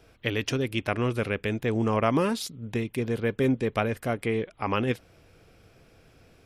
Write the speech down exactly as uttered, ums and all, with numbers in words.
el hecho de quitarnos de repente una hora más, de que de repente parezca que amanece